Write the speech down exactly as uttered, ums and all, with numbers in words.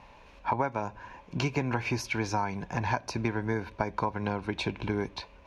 However, Gigan refused to resign and had to be removed by Governor Richard Luyt.